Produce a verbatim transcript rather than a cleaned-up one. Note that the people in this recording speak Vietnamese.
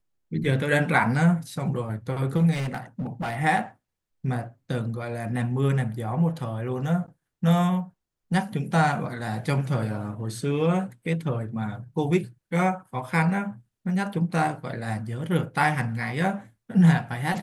Bây giờ tôi đang rảnh á, xong rồi tôi có nghe lại một bài hát mà từng gọi là làm mưa làm gió một thời luôn á. Nó nhắc chúng ta gọi là trong thời ờ, hồi xưa á, cái thời mà Covid á, khó khăn á, nó nhắc chúng ta gọi là nhớ rửa tay hàng ngày á. Đó là bài hát